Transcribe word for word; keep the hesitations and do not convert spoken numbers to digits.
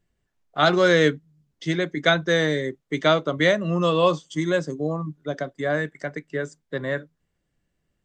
Algo de chile picante picado también, uno o dos chiles según la cantidad de picante que quieras tener